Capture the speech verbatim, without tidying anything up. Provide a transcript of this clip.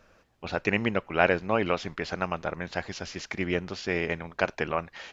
O sea, tienen binoculares, ¿no? Y los empiezan a mandar mensajes así escribiéndose en un cartelón.